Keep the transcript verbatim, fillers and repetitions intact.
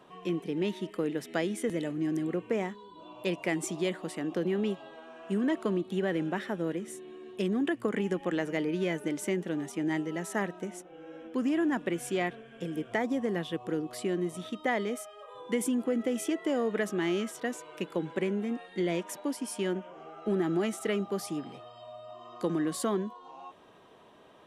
entre México y los países de la Unión Europea, el canciller José Antonio Meade y una comitiva de embajadores, en un recorrido por las galerías del Centro Nacional de las Artes, pudieron apreciar el detalle de las reproducciones digitales de cincuenta y siete obras maestras que comprenden la exposición Una muestra imposible, como lo son